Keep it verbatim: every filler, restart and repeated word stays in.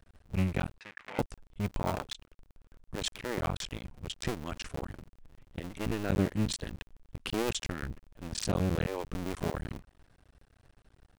When he got to twelfth, he paused. His curiosity was too much for him, and in another instant, the key was turned and the cell lay open before him.